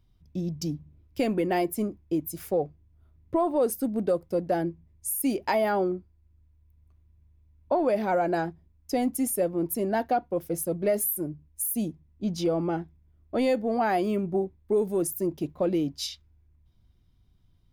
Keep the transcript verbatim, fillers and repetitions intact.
Idi kemgbe nineteen eighty-four. Provost bụ Doctor Dan C. Anyanwụ o weghara na twenty seventeen n'aka Prọfesọ Blessing C. Ijeoma, onye bụ nwaanyị mbụ provost nke kọleji.